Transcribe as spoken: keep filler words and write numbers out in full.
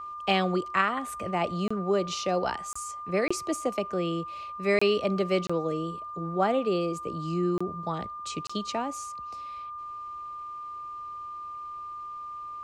And we ask that you would show us very specifically, very individually, what it is that you want to teach us.